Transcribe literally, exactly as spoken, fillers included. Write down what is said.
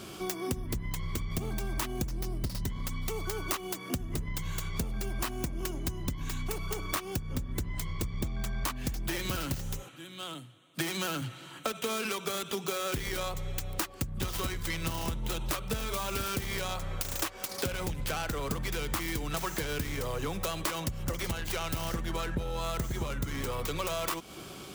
Dime, dime, esto es lo que tú querías. Yo soy fino, esto es trap de galería. Tú eres un charro, Rocky de aquí, una porquería. Yo un campeón, Rocky Marciano, Rocky Balboa, Rocky Balbía. Tengo la ruta.